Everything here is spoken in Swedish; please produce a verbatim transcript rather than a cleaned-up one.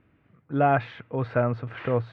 Lash och sen så förstås